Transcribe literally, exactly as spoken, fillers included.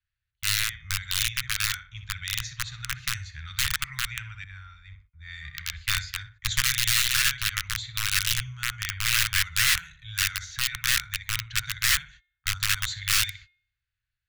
Eh, Margarita, para intervenir en situación de emergencia, no tiene prerrogativa en materia de, de emergencia. Es una leyenda que, a propósito de la misma, me voy a guardar la reserva de contraatacar ante la posibilidad de